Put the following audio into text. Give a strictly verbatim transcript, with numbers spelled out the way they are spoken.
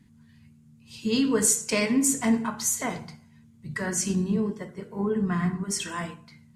He was tense and upset because he knew that the old man was right.